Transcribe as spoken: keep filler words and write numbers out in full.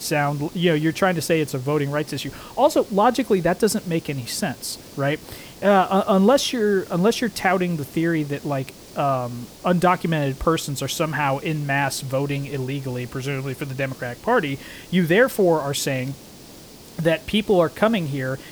sound, you know, you're trying to say it's a voting rights issue. Also, logically, that doesn't make any sense, right? Uh, unless you're unless you're touting the theory that like um, undocumented persons are somehow in mass voting illegally, presumably for the Democratic Party, you therefore are saying that people are coming here